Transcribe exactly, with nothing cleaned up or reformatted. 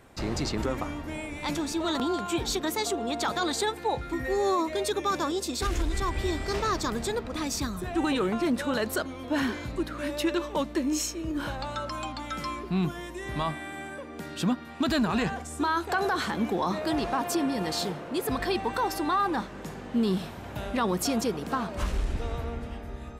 行进行专访。安仲信为了迷你剧，事隔三十五年找到了生父。不过跟这个报道一起上传的照片，跟爸长得真的不太像啊。如果有人认出来怎么办？我突然觉得好担心啊。嗯，妈。 什么？妈在哪里？妈刚到韩国，跟你爸见面的事，你怎么可以不告诉妈呢？你让我见见你爸爸。